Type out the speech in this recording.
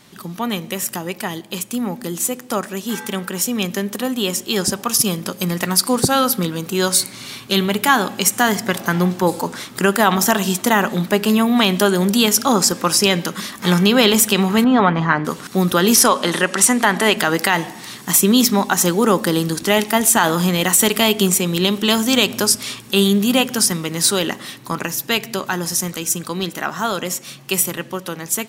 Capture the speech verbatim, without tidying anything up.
y componentes, Cabecal estimó que el sector registre un crecimiento entre el diez y doce por ciento en el transcurso de dos mil veintidós. El mercado está despertando un poco. Creo que vamos a registrar un pequeño aumento de un diez o doce por ciento a los niveles que hemos venido manejando, puntualizó el representante de Cabecal. Asimismo, aseguró que la industria del calzado genera cerca de quince mil empleos directos e indirectos en Venezuela, con respecto a los sesenta y cinco mil trabajadores que se reportó en el sector.